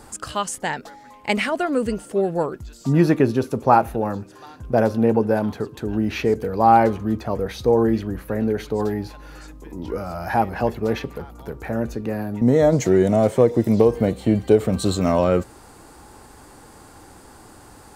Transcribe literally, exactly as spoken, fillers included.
cost them and how they're moving forward. Music is just a platform that has enabled them to, to reshape their lives, retell their stories, reframe their stories, uh, have a healthy relationship with, with their parents again. Me and Drew, you know, I feel like we can both make huge differences in our lives.